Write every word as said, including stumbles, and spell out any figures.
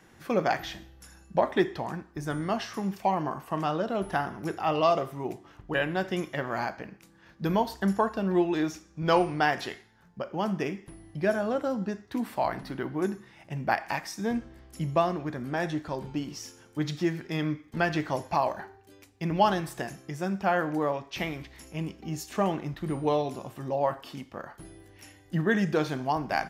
Full of action. Barclay Thorne is a mushroom farmer from a little town with a lot of rules where nothing ever happened. The most important rule is no magic. But one day, he got a little bit too far into the wood and by accident, he bonded with a magical beast which gave him magical power. In one instant, his entire world changed and he's thrown into the world of Lore Keeper. He really doesn't want that,